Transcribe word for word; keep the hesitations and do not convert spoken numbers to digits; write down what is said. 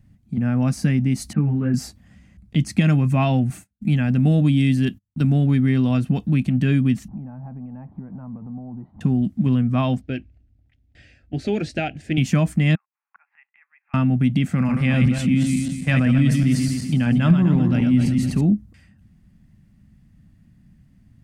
You know, I see this tool as it's going to evolve. You know, the more we use it, the more we realise what we can do with, you know, having an accurate number, the more this tool will evolve. But we'll sort of start to finish off now. Every farm will be different on how this use, how they use this, you know, number or they use this tool.